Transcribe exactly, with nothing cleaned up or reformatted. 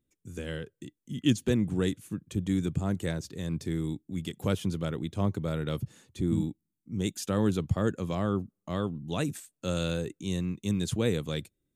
there, it's been great for, to do the podcast and to, we get questions about it. We talk about it of to make Star Wars a part of our, our life uh, in, in this way of like,